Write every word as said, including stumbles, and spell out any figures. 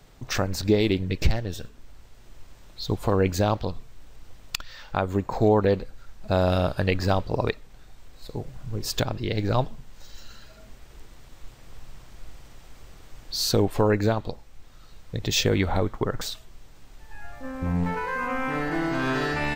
transgating mechanism. So for example, I've recorded uh, an example of it. So we start the example. So for example, I'm going to show you how it works.